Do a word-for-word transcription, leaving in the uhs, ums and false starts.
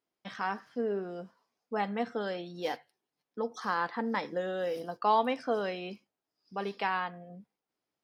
นะคะคือแวนไม่เคยเหยียดลูกค้าท่านไหนเลยแล้วก็ไม่เคยบริการ